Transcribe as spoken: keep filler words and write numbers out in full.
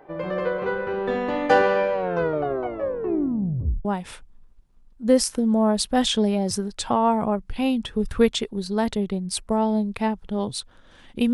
Wife. This the more especially as the tar or paint with which it was lettered in sprawling capitals